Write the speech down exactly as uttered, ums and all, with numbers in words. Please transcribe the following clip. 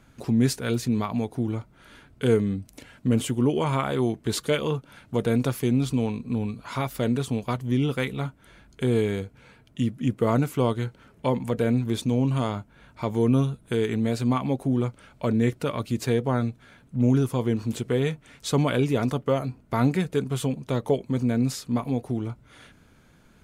kunne miste alle sine marmorkugler. Øhm, men psykologer har jo beskrevet, hvordan der findes nogle, nogle har fandtes nogle ret vilde regler øh, i, i børneflokke, om hvordan hvis nogen har, har vundet øh, en masse marmorkugler og nægter at give taberen mulighed for at vinde dem tilbage, så må alle de andre børn banke den person, der går med den andens marmorkugler.